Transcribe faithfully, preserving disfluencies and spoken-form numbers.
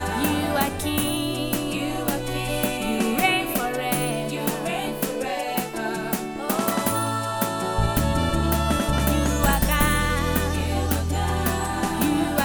You are King. You are King. You reign forever. You reign forever. Oh, you are God. You are God. You